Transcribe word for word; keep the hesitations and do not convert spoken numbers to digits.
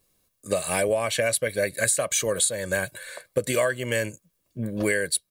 the eyewash aspect. I, I stopped short of saying that, but the argument where it's